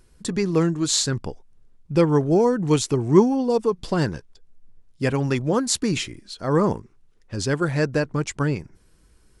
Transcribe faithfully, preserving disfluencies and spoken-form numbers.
to be learned was simple. The reward was the rule of a planet. Yet only one species, our own, has ever had that much brain.